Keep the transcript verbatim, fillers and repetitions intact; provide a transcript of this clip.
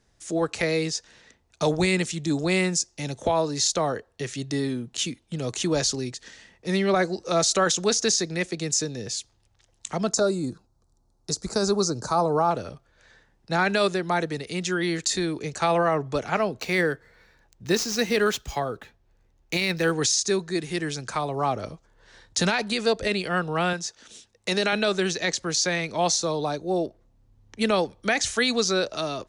four Ks, a win if you do wins, and a quality start if you do Q, you know, Q S leagues. And then you're like, uh, Starks, what's the significance in this? I'm going to tell you, it's because it was in Colorado. Now, I know there might have been an injury or two in Colorado, but I don't care. This is a hitter's park, and there were still good hitters in Colorado. To not give up any earned runs, and then I know there's experts saying also, like, well, you know, Max Fried was a, a